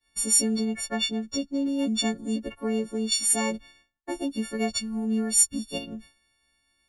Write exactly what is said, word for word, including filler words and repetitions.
Assumed an expression of dignity and gently but gravely she said, "I think you forget to whom you are speaking."